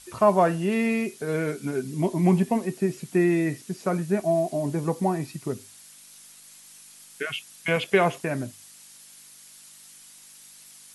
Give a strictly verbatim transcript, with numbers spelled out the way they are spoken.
travaillé, euh, mon, mon diplôme était, c'était spécialisé en, en développement et site web. P H P, H P, H T M L.